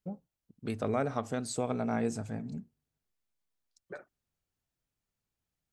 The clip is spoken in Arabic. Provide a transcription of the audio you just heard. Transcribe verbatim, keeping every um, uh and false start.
بيطلع لي حرفيا الصور اللي انا عايزها، فاهمني؟